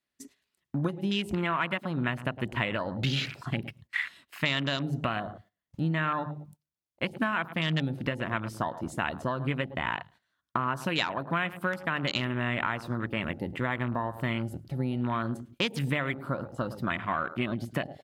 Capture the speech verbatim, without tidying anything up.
with these, you know, I definitely messed up the title being like fandoms, but, you know, it's not a fandom if it doesn't have a salty side, so I'll give it that. Uh, so yeah, like when I first got into anime, I just remember getting like the Dragon Ball things, the three in ones. It's very cr- close to my heart, you know, just to